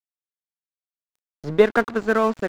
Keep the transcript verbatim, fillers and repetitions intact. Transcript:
Сбер, как поздоровался?